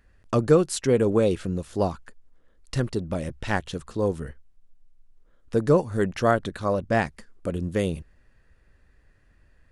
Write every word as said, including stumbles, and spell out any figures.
A goat strayed away from the flock, tempted by a patch of clover. The goatherd tried to call it back, but in vain.